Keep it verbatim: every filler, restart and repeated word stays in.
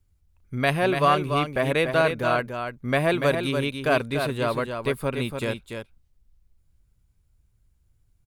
ਮਹਿਲ ਵਾਂਗ ਹੀ ਪਹਿਰੇਦਾਰ ਗਾਰਡ, ਮਹਿਲ ਵਰਗੀ ਹੀ ਘਰ ਦੀ ਸਜਾਵਟ ਤੇ ਫਰਨੀਚਰ.